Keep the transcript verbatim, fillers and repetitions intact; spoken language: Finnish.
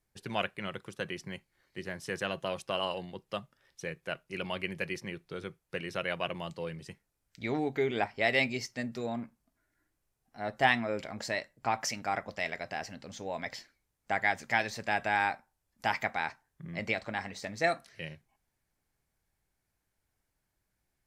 pysty markkinoida, kun sitä Disney-lisenssiä siellä taustalla on, mutta se, että ilmankin niitä Disney-juttuja se pelisarja varmaan toimisi. Juu, kyllä. Ja etenkin sitten tuon uh, Tangled, onko se kaksinkarkuteilläkö tämä se nyt on suomeksi? Tämä käytössä tämä, tämä tähkäpää. Mm. En tiedä, ootko nähnyt sen. Se on... Okay.